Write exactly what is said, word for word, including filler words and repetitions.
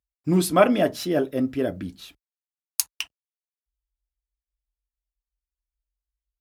Nus mar mia achiel en piero abich.